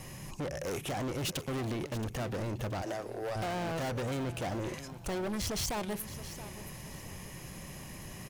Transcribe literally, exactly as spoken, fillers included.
يعني ايش تقولين لي المتابعين تبعنا ومتابعينك يعني؟ طيب انا ايش تعرف؟